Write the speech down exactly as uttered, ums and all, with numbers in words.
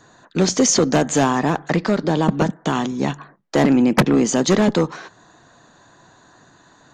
Lo stesso Da Zara ricorda la battaglia, termine per lui esagerato,